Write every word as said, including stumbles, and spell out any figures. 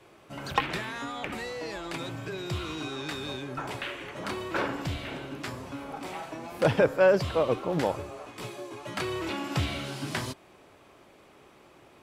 First goal, come on.